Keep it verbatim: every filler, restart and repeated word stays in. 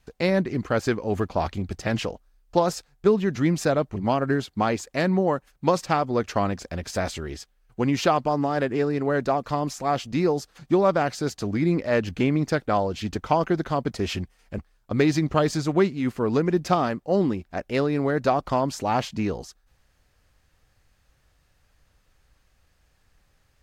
and impressive overclocking potential. Plus, build your dream setup with monitors, mice, and more must-have electronics and accessories. When you shop online at alienware.com slash deals, you'll have access to leading-edge gaming technology to conquer the competition, and amazing prices await you for a limited time only at alienware.com slash deals.